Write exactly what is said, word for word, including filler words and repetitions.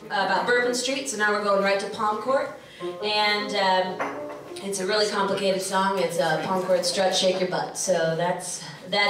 about Bourbon Street, so now we're going right to Palm Court. And um, it's a really complicated song. It's uh, Palm Court Strut, Shake Your Butt. So that's that.